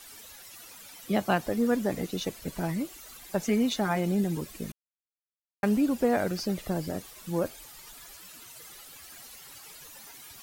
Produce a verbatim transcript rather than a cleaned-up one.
या पातळीवर जाण्याची शक्यता आहे, असेही शहा यांनी नमूद केले. चांदी रुपये अडुसष्ट हजार वर.